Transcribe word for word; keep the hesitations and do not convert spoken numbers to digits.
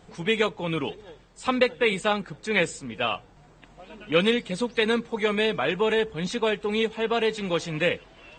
구백여 건으로 삼백 배 이상 급증했습니다. 연일 계속되는 폭염에 말벌의 번식 활동이 활발해진 것인데